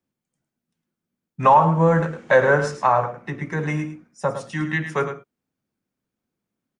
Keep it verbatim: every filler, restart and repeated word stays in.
Non-word errors are typically substituted for